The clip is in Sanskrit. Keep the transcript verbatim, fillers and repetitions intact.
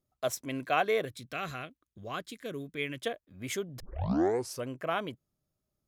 अस्मिन् काले रचिताः, वाचिकरूपेण च विशुद्ध संक्रामित्।